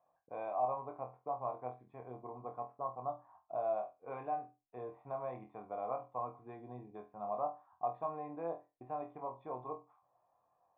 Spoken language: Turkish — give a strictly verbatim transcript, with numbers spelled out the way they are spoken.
E, aramıza kattıktan sonra, arkadaşlık grubumuza kattıktan sonra e, öğlen e, sinemaya gideceğiz beraber. Sonra Kuzey Güney izleyeceğiz sinemada. Akşamleyin de bir tane kebapçıya oturup